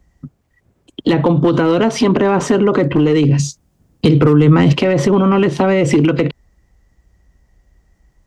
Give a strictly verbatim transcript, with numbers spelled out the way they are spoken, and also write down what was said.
La computadora siempre va a hacer lo que tú le digas. El problema es que a veces uno no le sabe decir lo que